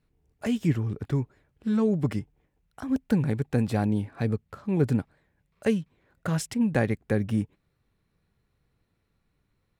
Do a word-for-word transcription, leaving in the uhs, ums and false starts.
ꯑꯩꯒꯤ ꯔꯣꯜ ꯑꯗꯨ ꯂꯧꯕꯒꯤ ꯑꯃꯠꯇ ꯉꯥꯏꯕ ꯇꯟꯖꯥꯅꯤ ꯍꯥꯏꯕ ꯈꯪꯂꯗꯨꯅ ꯑꯩ ꯀꯥꯁꯇꯤꯡ ꯗꯥꯏꯔꯦꯛꯇꯔꯒꯤ